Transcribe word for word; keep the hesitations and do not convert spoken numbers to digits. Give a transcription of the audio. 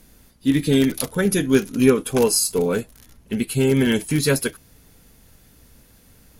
He became acquainted with Leo Tolstoy and became an enthusiastic